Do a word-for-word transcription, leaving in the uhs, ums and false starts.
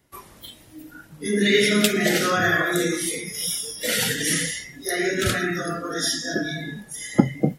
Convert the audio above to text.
Entre ellos mi mentora, y hay otro mentor por eso también.